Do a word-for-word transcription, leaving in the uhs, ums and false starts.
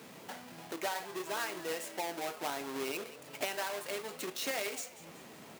the guy who designed this foam or flying ring, and I was able to chase